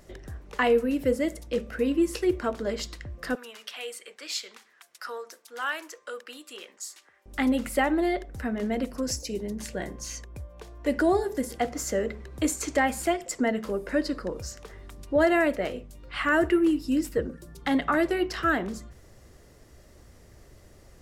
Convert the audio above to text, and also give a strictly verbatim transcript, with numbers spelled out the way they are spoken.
I revisit a previously published communiques edition called Blind Obedience and examine it from a medical student's lens. The goal of this episode is to dissect medical protocols. What are they? How do we use them? And are there times